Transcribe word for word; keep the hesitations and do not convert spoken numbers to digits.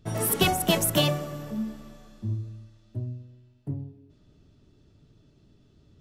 Skip, skip, skip.